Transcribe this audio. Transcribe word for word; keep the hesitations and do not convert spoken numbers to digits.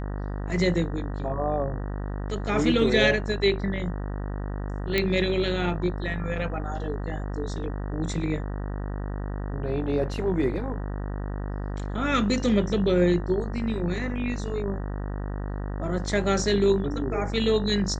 अजय देवगन की। तो काफी लोग तो जा रहे थे देखने, लाइक मेरे को लगा आप भी प्लान वगैरह बना रहे हो क्या, तो इसलिए पूछ लिया। नहीं नहीं अच्छी मूवी है क्या वो? हाँ अभी तो मतलब दो दिन ही हुए हैं रिलीज हुए हुए, और अच्छा खासे लोग मतलब काफी लोग